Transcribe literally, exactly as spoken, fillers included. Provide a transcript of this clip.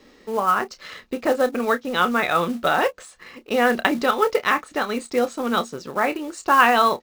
a lot because I've been working on my own books, and I don't want to accidentally steal someone else's writing style